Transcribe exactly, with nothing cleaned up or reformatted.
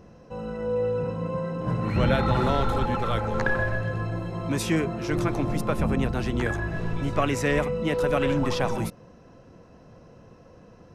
Voilà dans l'antre du dragon. Monsieur, je crains qu'on ne puisse pas faire venir d'ingénieurs, ni par les airs, ni à travers les lignes de chars russes.